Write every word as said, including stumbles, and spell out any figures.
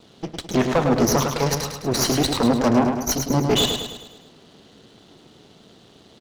Il forme des orchestres où s'illustre notamment Sidney Bechet.